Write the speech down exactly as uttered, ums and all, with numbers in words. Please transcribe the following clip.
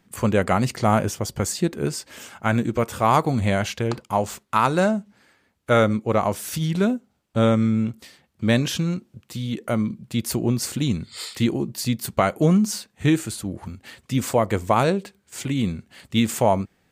von der gar nicht klar ist, was passiert ist, eine Übertragung herstellt auf alle ähm, oder auf viele ähm, Menschen, die ähm, die zu uns fliehen, die, die zu, bei uns Hilfe suchen, die vor Gewalt fliehen, die vor